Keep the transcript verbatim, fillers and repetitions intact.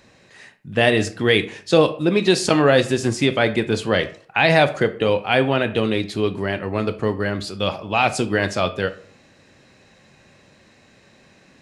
That is great. So let me just summarize this and see if I get this right. I have crypto. I want to donate to a grant or one of the programs, the lots of grants out there.